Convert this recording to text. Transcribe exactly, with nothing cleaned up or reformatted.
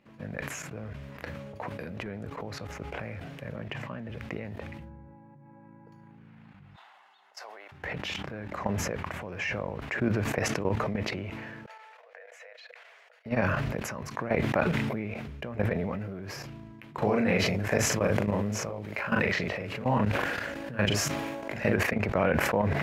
And it's the, during the course of the play, they're going to find it at the end. So we pitched the concept for the show to the festival committee, who then said, yeah, that sounds great, but we don't have anyone who's coordinating the festival at the moment, so we can't actually take you on. And I just had to think about it for